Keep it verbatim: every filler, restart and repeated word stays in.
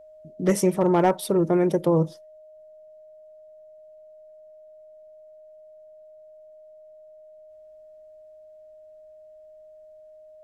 desinformar a absolutamente todos.